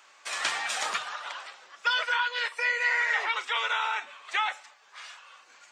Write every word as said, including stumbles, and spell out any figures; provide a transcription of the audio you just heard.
Something's wrong with the C D! What's going on? Just